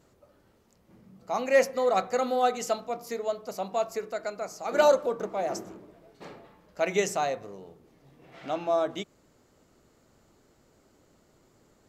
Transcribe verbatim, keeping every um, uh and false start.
ಕಾಂಗ್ರೆಸ್ನವರು ಅಕ್ರಮವಾಗಿ ಸಂಪಾದಿಸಿರುವಂಥ ಸಂಪಾದಿಸಿರ್ತಕ್ಕಂಥ ಸಾವಿರಾರು ಕೋಟಿ ರೂಪಾಯಿ ಆಸ್ತಿ ಖರ್ಗೆ ಸಾಹೇಬರು ನಮ್ಮ ಡಿ